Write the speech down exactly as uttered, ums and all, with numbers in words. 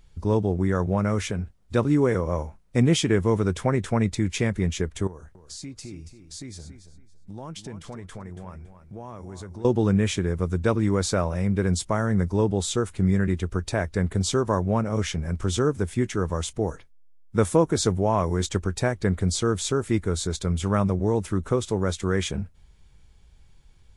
Global We Are One Ocean, W A O O, initiative over the twenty twenty-two Championship Tour, C T, season. Launched in twenty twenty-one, W A O O is a global initiative of the W S L aimed at inspiring the global surf community to protect and conserve our one ocean and preserve the future of our sport. The focus of W A O O is to protect and conserve surf ecosystems around the world through coastal restoration,